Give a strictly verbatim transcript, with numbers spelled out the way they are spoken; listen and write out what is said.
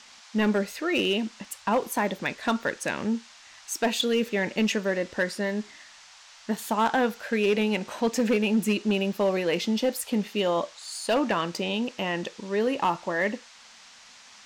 Number three, it's outside of my comfort zone, especially if you're an introverted person. The thought of creating and cultivating deep, meaningful relationships can feel so daunting and really awkward.